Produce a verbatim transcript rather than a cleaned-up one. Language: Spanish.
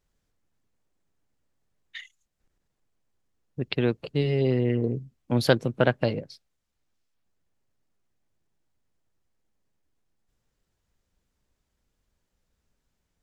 Yo creo que un salto en paracaídas.